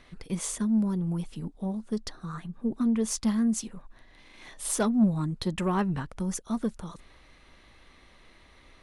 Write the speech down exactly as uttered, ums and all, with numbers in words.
is someone with you all the time who understands you, someone to drive back those other thoughts.